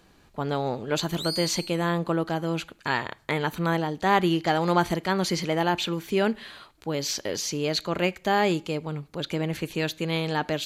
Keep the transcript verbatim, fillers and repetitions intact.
Cuando los sacerdotes se quedan colocados en la zona del altar y cada uno va acercándose y se le da la absolución, pues si es correcta y que, bueno, pues qué beneficios tiene en la persona